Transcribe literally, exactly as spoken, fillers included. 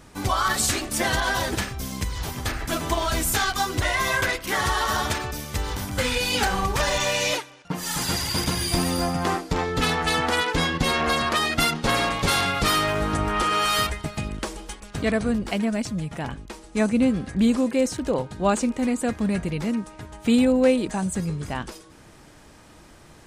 Washington, the voice of America, V O A. 여러분 안녕하십니까? 여기는 미국의 수도 워싱턴에서 보내드리는 브이오에이 방송입니다.